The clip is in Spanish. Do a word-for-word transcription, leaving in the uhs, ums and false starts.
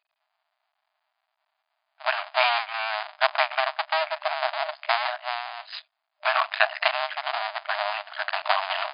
Bueno, eh, lo primero que puedo recomendar es que es, bueno, es que hay muchos lugares de playa bonitos acá en Colombia, ¿no?